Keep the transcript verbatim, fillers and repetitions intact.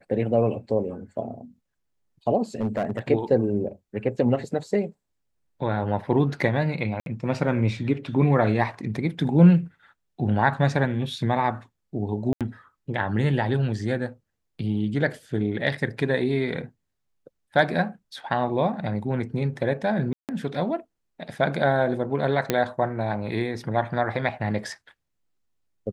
في تاريخ دوري الابطال يعني. فخلاص انت انت ركبت ال... ركبت المنافس نفسيا. ومفروض كمان يعني انت مثلا مش جبت جون وريحت، انت جبت جون ومعاك مثلا نص ملعب وهجوم عاملين اللي عليهم وزيادة، يجي لك في الآخر كده إيه فجأة سبحان الله، يعني جون اتنين تلاتة الميلان شوط أول، فجأة ليفربول قال لك لا يا إخوانا يعني إيه بسم الله الرحمن الرحيم إحنا هنكسب.